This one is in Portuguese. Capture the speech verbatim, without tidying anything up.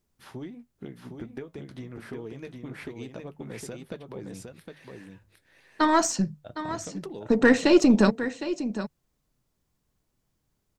Fui, fui, deu tempo de ir no show ainda, quando cheguei tava começando Fat Boyzinho. Nossa, Ah, foi nossa. muito Foi louco. perfeito então, perfeito então.